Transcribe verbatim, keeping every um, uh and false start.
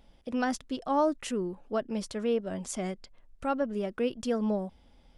It must be all true what Mister Raeburn said, probably a great deal more.